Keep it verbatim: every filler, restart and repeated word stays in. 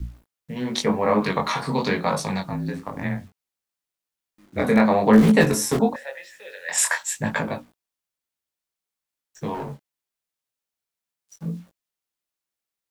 元気をもらうというか、覚悟というか、そんな感じですかね。だってなんかもうこれ見てるとすごく寂しそうじゃないですか、背中が。そう。